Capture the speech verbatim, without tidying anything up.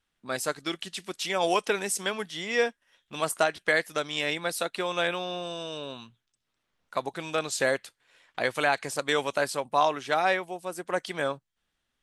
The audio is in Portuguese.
Mas só que duro que, tipo, tinha outra nesse mesmo dia, numa cidade perto da minha aí, mas só que eu, não- eu não. Acabou que não dando certo. Aí eu falei, ah, quer saber? Eu vou estar em São Paulo já, eu vou fazer por aqui mesmo.